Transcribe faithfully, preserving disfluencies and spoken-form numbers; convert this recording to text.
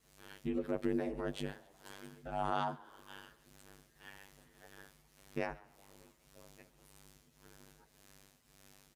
You looking up your name, aren't you? Uh, yeah.